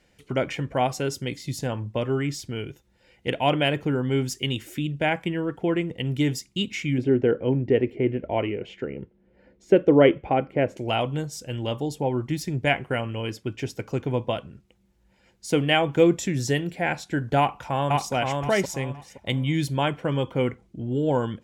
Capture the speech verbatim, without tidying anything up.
The production process makes you sound buttery smooth. It automatically removes any feedback in your recording and gives each user their own dedicated audio stream. Set the right podcast loudness and levels while reducing background noise with just the click of a button. So now go to zencastr dot com slash pricing and use my promo code WARM